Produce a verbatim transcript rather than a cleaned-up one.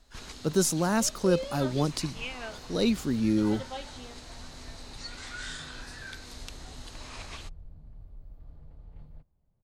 But this last clip I want to play for you